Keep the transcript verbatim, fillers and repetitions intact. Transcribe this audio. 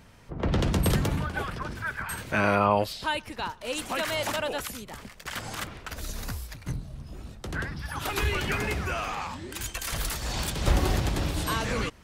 Ow. 스파이크가 A 지점에 떨어졌습니다. 하늘이 열린다. 아군이